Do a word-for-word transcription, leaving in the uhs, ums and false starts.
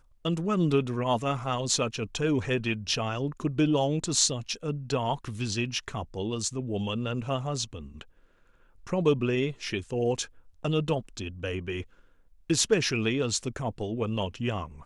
and wondered rather how such a tow-headed child could belong to such a dark-visaged couple as the woman and her husband. Probably, she thought, an adopted baby, especially as the couple were not young.